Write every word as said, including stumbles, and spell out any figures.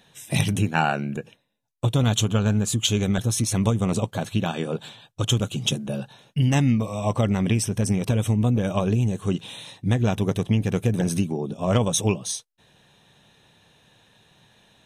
Ferdinánd, a tanácsodra lenne szükségem, mert azt hiszem baj van az Akkád királlyal, a csodakincseddel. Nem akarnám részletezni a telefonban, de a lényeg, hogy meglátogatott minket a kedvenc digód, a ravasz olasz.